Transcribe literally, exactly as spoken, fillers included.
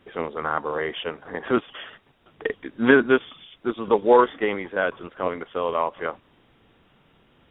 it was an aberration. It was, it, this this was the worst game he's had since coming to Philadelphia.